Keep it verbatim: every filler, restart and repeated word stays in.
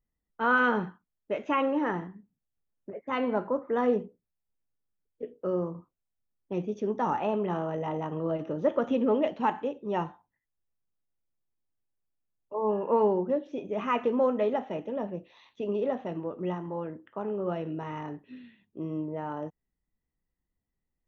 À, vẽ tranh ấy hả? Vẽ tranh và cosplay. Ừ, này thì chứng tỏ em là là là người kiểu rất có thiên hướng nghệ thuật đấy nhờ. Ồ, ồ, khiếp chị hai cái môn đấy là phải, tức là phải, chị nghĩ là phải một là một con người mà ừm, ờ,